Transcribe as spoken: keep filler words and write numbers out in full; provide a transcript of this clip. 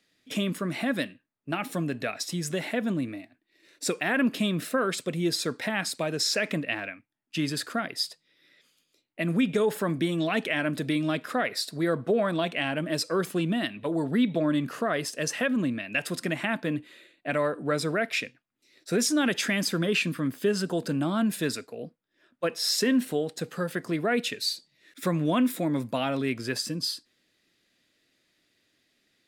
came from heaven, not from the dust. He's the heavenly man. So Adam came first, but he is surpassed by the second Adam, Jesus Christ. And we go from being like Adam to being like Christ. We are born like Adam as earthly men, but we're reborn in Christ as heavenly men. That's what's going to happen at our resurrection. So this is not a transformation from physical to non-physical, but sinful to perfectly righteous. From one form of bodily existence